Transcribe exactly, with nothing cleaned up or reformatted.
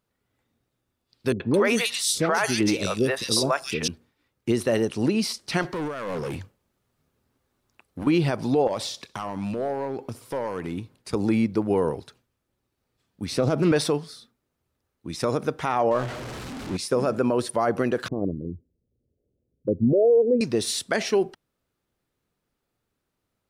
The greatest tragedy of this election is that at least temporarily, we have lost our moral authority to lead the world. We still have the missiles. We still have the power. We still have the most vibrant economy. But morally, this special